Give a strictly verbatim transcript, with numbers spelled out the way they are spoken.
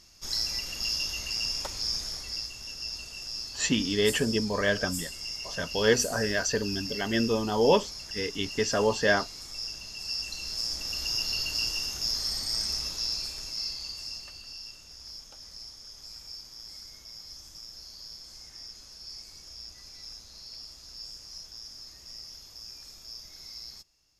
Sí, y de hecho en tiempo real también. O sea, podés eh, hacer un entrenamiento de una voz eh, y que esa voz sea...